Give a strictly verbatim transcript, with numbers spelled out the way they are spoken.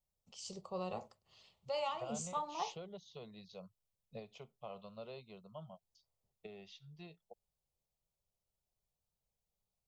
kişilik olarak. Ve yani Yani insanlar şöyle söyleyeceğim. E, çok pardon araya girdim ama e, şimdi